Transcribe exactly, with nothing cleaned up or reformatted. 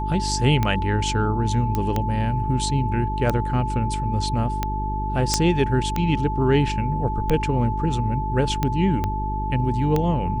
"I say, my dear sir," resumed the little man, who seemed to gather confidence from the snuff, "I say that her speedy liberation or perpetual imprisonment rests with you, and with you alone.